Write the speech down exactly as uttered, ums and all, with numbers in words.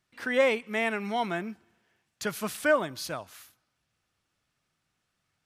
create man and woman to fulfill himself.